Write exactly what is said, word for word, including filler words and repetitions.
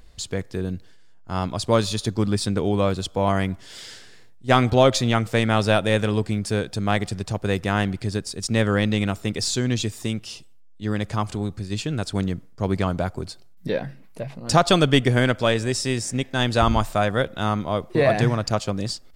respected. And um, I suppose it's just a good listen to all those aspiring young blokes and young females out there that are looking to to make it to the top of their game, because it's it's never ending. And I think as soon as you think you're in a comfortable position, that's when you're probably going backwards. Yeah, definitely. Touch on the Big Kahuna, please. This is, nicknames are my favourite. Um, I, yeah. I do want to touch on this.